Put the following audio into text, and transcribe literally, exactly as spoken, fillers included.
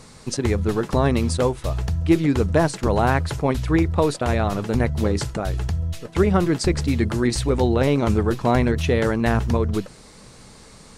density of the reclining sofa give you the best relax. three Post-ion of the neck waist type. The three hundred sixty degree swivel laying on the recliner chair in nap mode with